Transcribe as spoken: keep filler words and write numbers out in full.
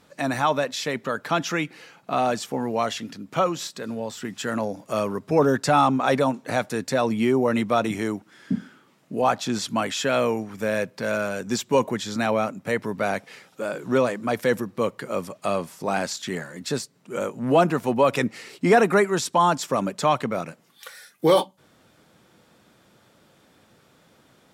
and how that shaped our country. Uh, he's former Washington Post and Wall Street Journal uh, reporter. Tom, I don't have to tell you or anybody who watches my show that uh, this book, which is now out in paperback, uh, really my favorite book of, of last year. It's just a wonderful book, and you got a great response from it. Talk about it. Well,